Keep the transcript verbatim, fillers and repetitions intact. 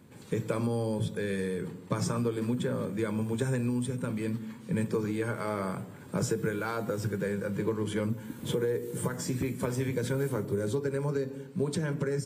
Estamos eh, pasándole muchas, digamos, muchas denuncias también en estos días a, a CEPRELAT, a Secretaría de Anticorrupción, sobre falsificación de facturas. Eso tenemos de muchas empresas.